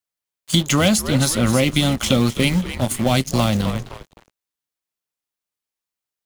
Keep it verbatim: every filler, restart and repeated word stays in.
He dressed in his Arabian clothing of white linen.